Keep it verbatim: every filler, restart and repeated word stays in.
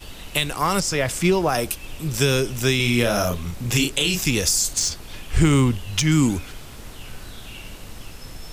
And honestly, I feel like the the um, the atheists who do